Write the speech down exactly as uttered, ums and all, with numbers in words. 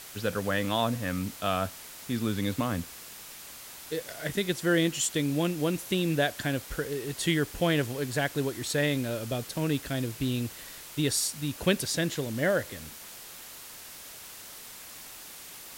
that are weighing on him, uh, he's losing his mind. I think it's very interesting. One one theme that kind of, to your point of exactly what you're saying uh, about Tony kind of being the the quintessential American.